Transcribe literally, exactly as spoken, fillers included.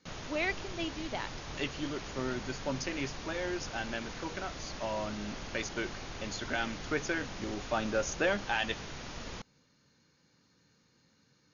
Where can they do that? If you look for The Spontaneous Players and Men with Coconuts on Facebook, Instagram, Twitter, you'll find us there. And if